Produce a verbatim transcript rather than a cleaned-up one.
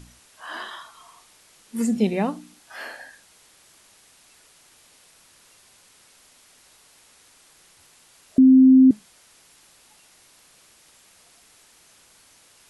무슨 일이야?